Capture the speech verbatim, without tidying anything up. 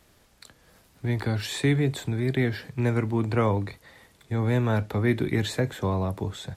Vienkārši sievietes un vīrieši nevar būt draugi, jo vienmēr pa vidu ir seksuālā puse.